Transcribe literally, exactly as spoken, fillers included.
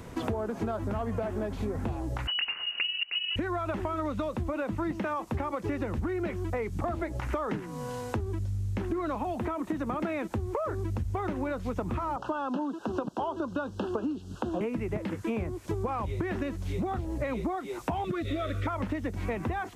Sport, it's nothing. I'll be back next year. Here are the final results for the freestyle competition remix, a perfect thirty. During the whole competition, my man Bert flirted with us with some high-flying moves, some awesome dunks, but he hated at the end. While yeah, business yeah, worked and worked yeah, all the way throughout yeah. the competition, and that's